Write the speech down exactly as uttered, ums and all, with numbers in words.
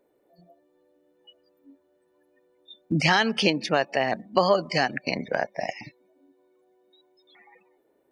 ध्यान खींचवाता है, बहुत ध्यान खींचवाता है।